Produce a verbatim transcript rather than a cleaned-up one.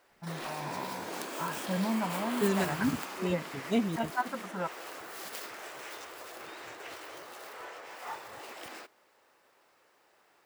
ああ、あ、そういうもんなのみたいな感じで、ね、みんな。若干ちょっとそれは